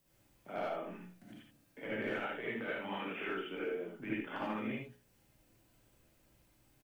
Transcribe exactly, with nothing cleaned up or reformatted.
Um, and I think that monitors the, the economy.